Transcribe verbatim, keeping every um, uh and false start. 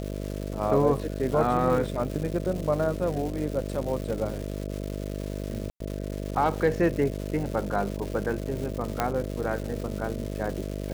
हाँ तो वैसे टेगौर जी ने शांति निकेतन बनाया था, वो भी एक अच्छा बहुत जगह है। आप कैसे देखते हैं बंगाल को, बदलते हुए बंगाल और पुराने बंगाल में क्या दिखता